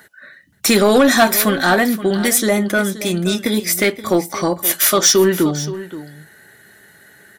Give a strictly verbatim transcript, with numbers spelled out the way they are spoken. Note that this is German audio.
Tirol hat von allen Bundesländern die niedrigste Pro-Kopf-Verschuldung.